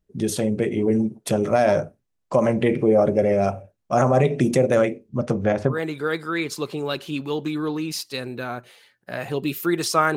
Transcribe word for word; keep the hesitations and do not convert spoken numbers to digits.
जिस टाइम पे इवेंट चल रहा है कमेंटेट कोई और करेगा। और हमारे एक टीचर थे भाई, मतलब वैसे Randy Gregory, it's looking like he will be released and uh, uh, he'll be free to sign